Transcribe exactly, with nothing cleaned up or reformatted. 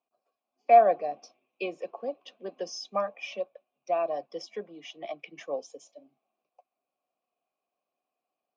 Farragut is equipped with the SmartShip data distribution and control system.